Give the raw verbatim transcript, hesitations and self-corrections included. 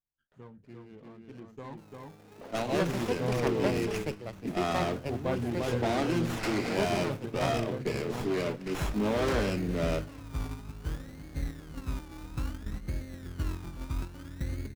Donc, euh, en téléphone, alors moi, je me sens uh, responded. We have, uh, okay, we have Miss Moore and, uh,